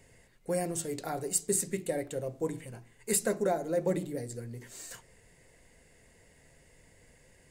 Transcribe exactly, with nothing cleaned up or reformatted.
कोयानोसाइट are the specific character of Porifera यस्ता कुराहरूलाई बढी रिभाइज गर्ने